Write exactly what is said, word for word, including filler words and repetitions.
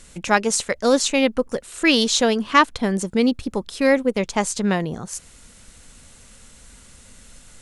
Druggist for illustrated booklet free showing halftones of many people cured with their testimonials.